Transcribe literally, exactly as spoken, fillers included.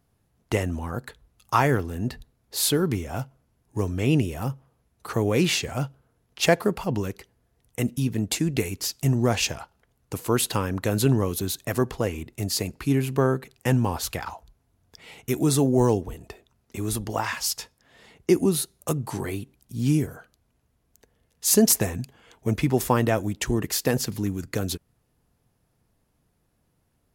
Denmark, Ireland, Serbia, Romania, Croatia, Czech Republic, and even two dates in Russia, the first time Guns N' Roses ever played in Saint Petersburg and Moscow. It was a whirlwind. It was a blast. It was a great year. Since then, when people find out we toured extensively with Guns N'